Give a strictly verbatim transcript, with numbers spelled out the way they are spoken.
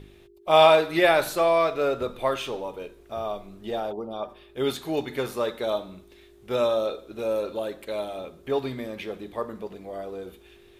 Uh, yeah, I saw the the partial of it. Um, yeah, I went out. It was cool because like um, the the like uh, building manager of the apartment building where I live,